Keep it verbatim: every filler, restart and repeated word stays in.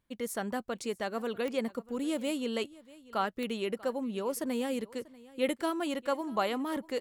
காப்பீட்டு சந்தா பற்றிய தகவல்கள் எனக்கு புரியவே இல்லை. காப்பீடு எடுக்கவும் யோசனையா இருக்கு, எடுக்காம இருக்கவும் பயமா இருக்கு.